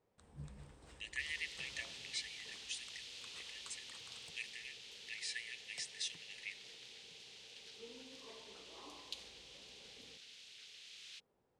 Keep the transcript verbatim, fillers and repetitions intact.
Batailaren baita lasai erakusten digu mugimentzen, bertaren paisaiak naiz desonagarria.